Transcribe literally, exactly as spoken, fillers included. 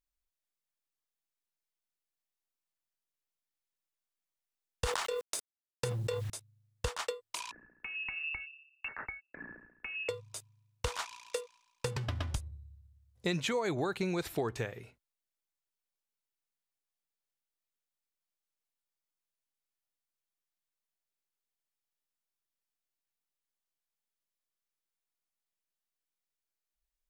Enjoy working with Forte.